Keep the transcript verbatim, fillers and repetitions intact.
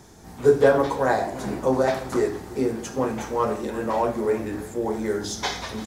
the Democrat elected in twenty twenty and inaugurated four years in